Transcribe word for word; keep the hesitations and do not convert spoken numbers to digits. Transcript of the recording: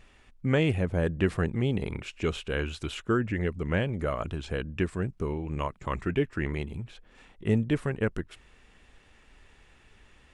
may have had different meanings, just as the scourging of the man-god has had different, though not contradictory, meanings in different epochs.